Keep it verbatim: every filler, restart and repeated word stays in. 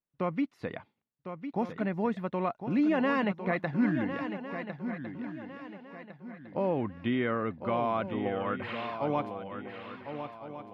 Tuo vitsejä, koska ne voisivat olla liian äänekkäitä hyllyjä. Oh dear God, Lord.